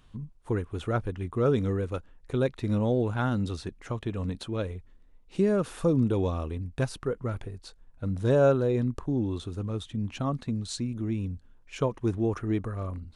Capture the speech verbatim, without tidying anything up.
for it was rapidly growing a river, collecting on all hands as it trotted on its way, here foamed awhile in desperate rapids, and there lay in pools of the most enchanting sea-green, shot with watery browns.